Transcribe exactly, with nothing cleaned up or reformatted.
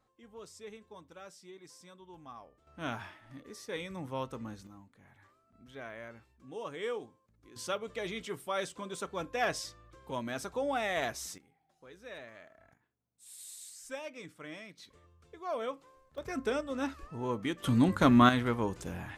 e você reencontrasse ele sendo do mal. Ah, esse aí não volta mais não, cara. Já era. Morreu! E sabe o que a gente faz quando isso acontece? Começa com S. Pois é. Segue em frente. Igual eu. Tô tentando, né? O Obito nunca mais vai voltar.